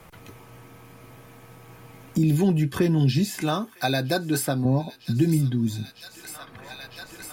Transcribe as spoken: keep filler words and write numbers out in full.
Ils vont du prénom Ghislain à la date de sa mort, deux mille douze.